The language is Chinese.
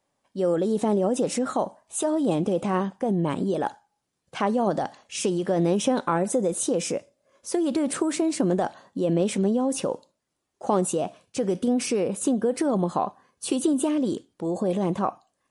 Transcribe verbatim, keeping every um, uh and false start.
有了一番了解之后，萧衍对他更满意了。他要的是一个能生儿子的妾室，所以对出身什么的也没什么要求。况且这个丁氏性格这么好，娶进家里不会乱套，